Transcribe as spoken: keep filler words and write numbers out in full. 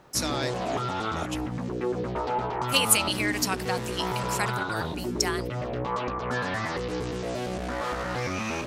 Side. Gotcha. Hey, it's Amy here to talk about the incredible work being done